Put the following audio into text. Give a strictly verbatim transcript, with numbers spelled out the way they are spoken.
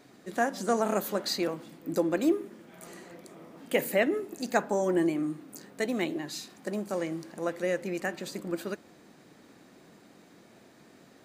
Necessitats de la reflexió. D'on venim, què fem i cap a on anem. Tenim eines, tenim talent. La creativitat, jo estic convençuda